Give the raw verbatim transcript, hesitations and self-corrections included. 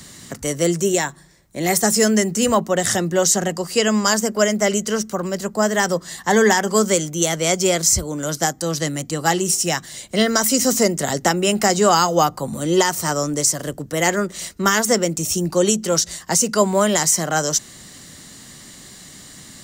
Parte del día. En la estación de Entrimo, por ejemplo, se recogieron más de cuarenta litros por metro cuadrado a lo largo del día de ayer, según los datos de Meteo Galicia. En el macizo central también cayó agua, como en Laza, donde se recuperaron más de veinticinco litros, así como en las Serrados.